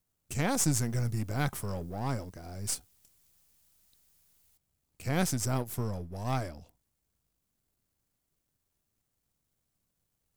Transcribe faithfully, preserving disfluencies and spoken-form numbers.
Cass isn't going to be back for a while, guys. Cass is out for a while.